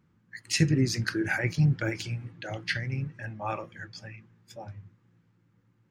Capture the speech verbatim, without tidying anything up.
Activities include hiking, biking, dog training, and model airplane flying.